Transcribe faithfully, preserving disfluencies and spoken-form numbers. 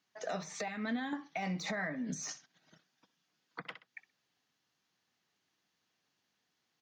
of stamina and turns.